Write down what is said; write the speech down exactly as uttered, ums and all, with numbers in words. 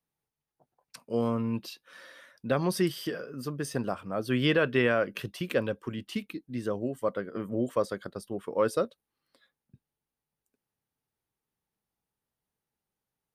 Und da muss ich, äh, so 'n bisschen lachen. Also, jeder, der Kritik an der Politik dieser Hochwatter äh, Hochwasserkatastrophe äußert